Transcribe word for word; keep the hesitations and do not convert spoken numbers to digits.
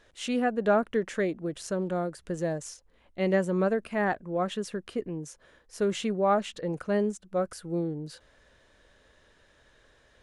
She had the doctor trait which some dogs possess, and as a mother cat washes her kittens, so she washed and cleansed Buck's wounds.